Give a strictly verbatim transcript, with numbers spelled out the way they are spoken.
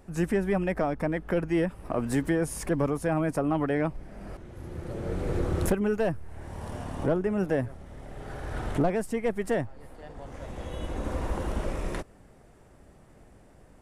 GPS भी हमने connect कर दी है, अब जीपीएस के भरोसे हमें चलना पड़ेगा। फिर मिलते हैं, जल्दी मिलते हैं। लगेज ठीक है पीछे?